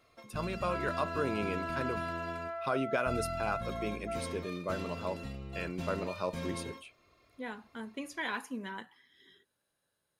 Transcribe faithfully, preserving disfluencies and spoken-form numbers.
Tell me about your upbringing and kind of how you got on this path of being interested in environmental health and environmental health research. Yeah, uh, thanks for asking that.